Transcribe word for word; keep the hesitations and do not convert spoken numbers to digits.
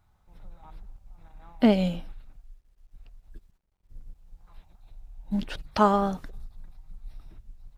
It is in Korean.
별로 안 비싸잖아요. 네. 어, 좋다.